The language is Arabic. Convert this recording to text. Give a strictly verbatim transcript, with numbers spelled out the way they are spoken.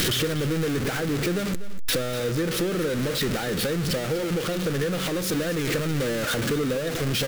مشكله ما بين الاتحاد وكده، فزير فور الماتش يتعاد فاهم. فهو المخالفه من هنا خلاص الاهلي كمان خلف له اللوائح ومش